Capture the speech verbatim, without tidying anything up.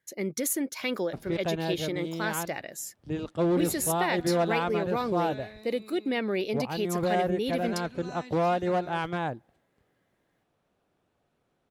and disentangle it from education and class status. We suspect, rightly or wrongly, that a good memory indicates a kind of native intelligence.